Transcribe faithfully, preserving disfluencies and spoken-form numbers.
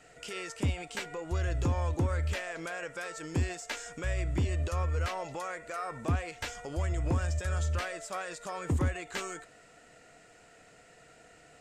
Kids can't even keep up with a dog or a cat. Matter of fact, you miss. Maybe a dog, but I don't bark, I bite. I warn you once, stand on stripes. Twice, call me Freddy Cook.